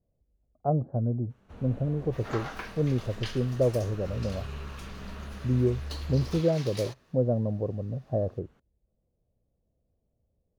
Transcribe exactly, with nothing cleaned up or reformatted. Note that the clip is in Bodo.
आं सानोदि नोंथांनि गथ'खौ उननि थाखोसिम दावगाहोजानाय नङा। बियो मोनसेबो आनजादाव मोजां नम्बर मोननो हायाखै।